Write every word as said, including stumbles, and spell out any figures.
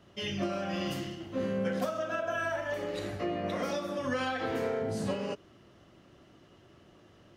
Money, the clothes in my bag are off the rack. So